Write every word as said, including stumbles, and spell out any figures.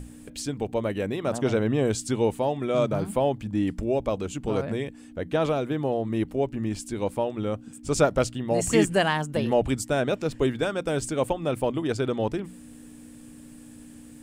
piscine pour pas maganer, mais en tout cas, j'avais mis un styrofoam là, mm-hmm. dans le fond, puis des poids par-dessus pour ah, le tenir. Ouais. Fait que quand j'ai enlevé mon, mes poids puis mes styrofoams, là, ça, ça parce qu'ils m'ont pris, ils m'ont pris du temps à mettre. Là, c'est pas évident de mettre un styrofoam dans le fond de l'eau, ils essaient de monter.